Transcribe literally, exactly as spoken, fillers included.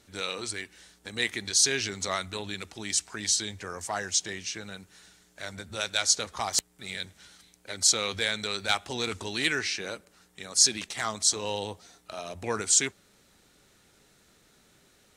does. They they making decisions on building a police precinct or a fire station, and and that that stuff costs money. And and so then the, that political leadership, you know, city council, uh, board of super.